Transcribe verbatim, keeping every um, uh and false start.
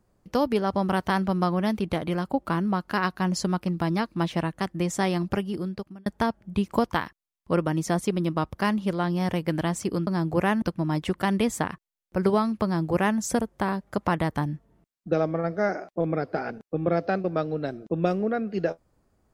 Itu bila pemerataan pembangunan tidak dilakukan, maka akan semakin banyak masyarakat desa yang pergi untuk menetap di kota. Urbanisasi menyebabkan hilangnya regenerasi untuk pengangguran untuk memajukan desa, peluang pengangguran serta kepadatan. Dalam rangka pemerataan, pemerataan pembangunan, pembangunan tidak